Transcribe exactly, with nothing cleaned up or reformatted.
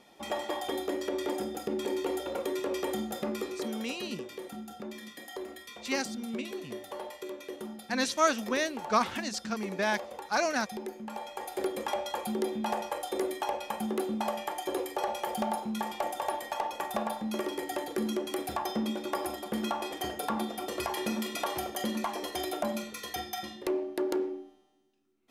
It's me. Just me. And as far as when God is coming back, I don't have to.